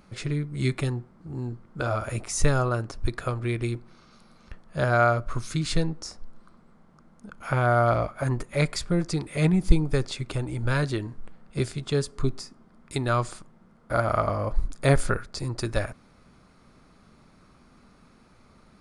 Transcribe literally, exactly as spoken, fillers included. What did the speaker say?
Actually, you can uh, excel and become really uh, proficient uh, and expert in anything that you can imagine if you just put enough uh, effort into that.